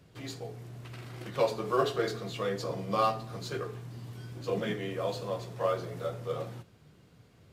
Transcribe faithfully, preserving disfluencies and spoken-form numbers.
peaceful, because the workspace constraints are not considered. So maybe also not surprising that uh,